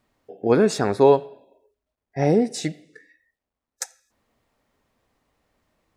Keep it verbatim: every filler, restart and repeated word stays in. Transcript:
我在想说，哎，其